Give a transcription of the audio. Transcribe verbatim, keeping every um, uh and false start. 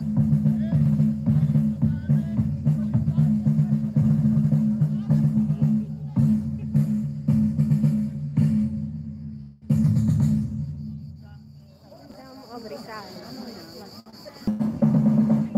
Obrigada.